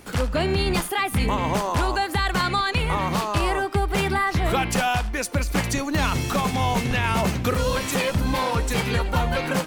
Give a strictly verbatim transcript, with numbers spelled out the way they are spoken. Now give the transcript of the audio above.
Кругом меня сразит, ага. Кругом взорвомомит, ага. И руку предложит, хотя без перспектив нет. Come on now. Крутит, мутит, любовь вокруг